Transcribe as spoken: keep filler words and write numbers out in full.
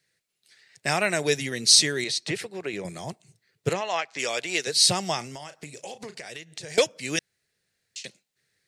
Now, I don't know whether you're in serious difficulty or not, but I like the idea that someone might be obligated to help you in that situation.